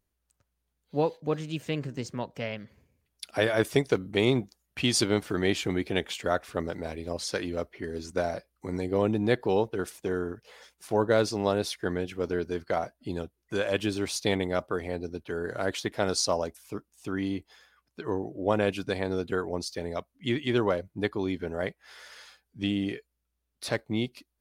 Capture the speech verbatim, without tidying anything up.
What What did you think of this mock game? I, I think the main piece of information we can extract from it, Maddie, and I'll set you up here, is that when they go into nickel, they're they're four guys in line of scrimmage, whether they've got, you know, the edges are standing up or hand in the dirt. I actually kind of saw like th- three or one edge of the hand in the dirt, one standing up. E- either way, nickel even, right? The technique